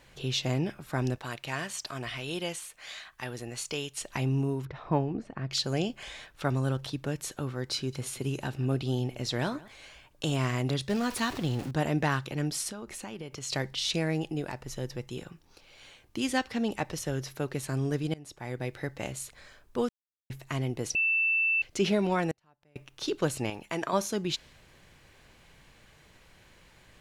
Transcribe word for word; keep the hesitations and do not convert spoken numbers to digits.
from the podcast on a hiatus. I was in the States. I moved homes, actually, from a little kibbutz over to the city of Modi'in, Israel. And there's been lots happening, but I'm back and I'm so excited to start sharing new episodes with you. These upcoming episodes focus on living inspired by purpose, both in life and in business. To hear more on the topic, keep listening and also be